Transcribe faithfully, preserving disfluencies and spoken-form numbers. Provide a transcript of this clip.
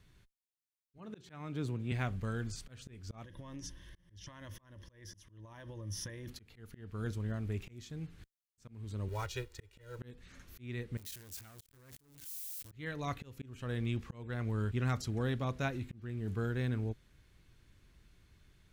One of the challenges when you have birds, especially exotic ones, is trying to find a place that's reliable and safe to care for your birds when you're on vacation. Someone who's going to watch it, take care of it, feed it, make sure it's housed correctly. Well, here at Lock Hill Feed, we're starting a new program where you don't have to worry about that. You can bring your bird in and we'll